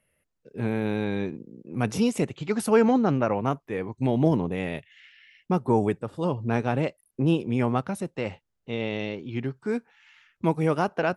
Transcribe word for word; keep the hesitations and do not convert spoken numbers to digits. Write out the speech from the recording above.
うーん、まあ、人生って結局そういうもんなんだろうなって僕も思うので、まあ、go with the flow、流れに身を任せて、えー、ゆるく目標があったらあっ